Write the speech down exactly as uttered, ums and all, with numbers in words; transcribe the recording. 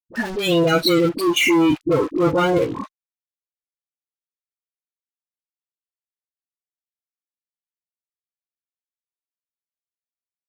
看电影了解的地区有有关联吗？